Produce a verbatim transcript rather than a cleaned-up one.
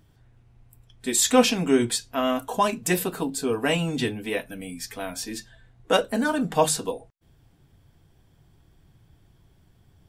Discussion groups are quite difficult to arrange in Vietnamese classes, but are not impossible.